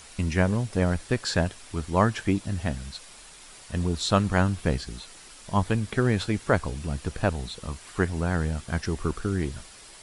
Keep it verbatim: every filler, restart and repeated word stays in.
In general, they are thick-set, with large feet and hands, and with sun-browned faces, often curiously freckled like the petals of Fritillaria atropurpurea.